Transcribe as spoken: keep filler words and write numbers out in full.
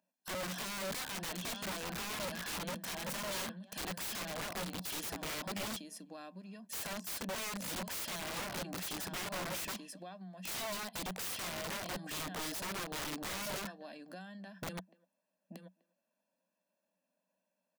amahanga agari haihi na Uganda hamwe Tanzania terikushangwa omu bukiizi bwa buryo, South Sudan terikushangwa omu bukiizi bwa bumosho, Kenya terikushangwa omu burengezerwa bwa Uganda